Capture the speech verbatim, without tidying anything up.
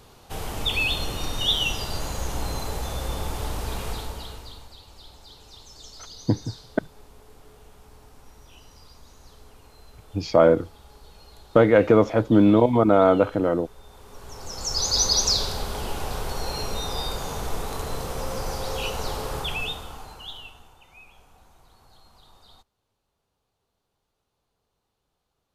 مش عارف. فجأة كده صحيت من النوم انا داخل علوم.